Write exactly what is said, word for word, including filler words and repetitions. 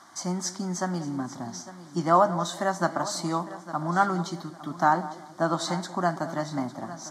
cent quinze mil·límetres i deu atmosferes de pressió amb una longitud total de dos-cents quaranta-tres metres.